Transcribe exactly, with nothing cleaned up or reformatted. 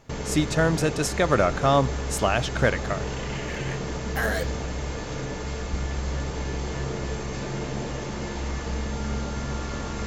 See terms at discover.com slash credit card. All right.